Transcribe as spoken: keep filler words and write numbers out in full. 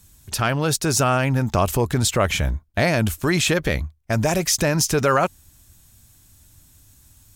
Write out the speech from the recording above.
Timeless design and thoughtful construction, and free shipping, and that extends to their out-